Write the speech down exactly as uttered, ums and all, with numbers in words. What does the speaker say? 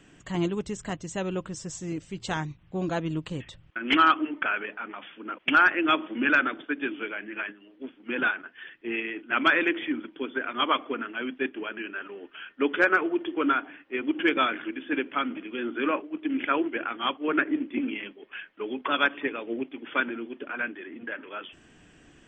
Sikhangela ukuthi isikhathi sabe lokho sisifitshane kungabi lukhetho. Nxa umgabe angafuna nxa engavumelana kusetshenzwe kanye kanye ngokuvumelana eh lama elections phose angaba khona ngayo thirty-one yona lo lokhana ukuthi khona kuthiwe kadlulisele phambili kwenzelwa ukuthi mhlawumbe angabona indingeko lokuqhakatheka kokuthi kufanele ukuthi alandele indalo kaZulu.